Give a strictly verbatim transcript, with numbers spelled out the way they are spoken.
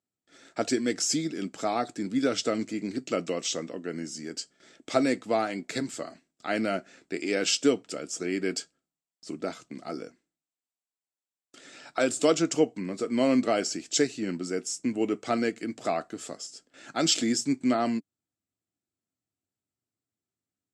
hatte im Exil in Prag den Widerstand gegen Hitler-Deutschland organisiert. Pannek war ein Kämpfer, einer, der eher stirbt als redet, so dachten alle. Als deutsche Truppen neunzehnhundertneununddreißig Tschechien besetzten, wurde Pannek in Prag gefasst. Anschließend nahmen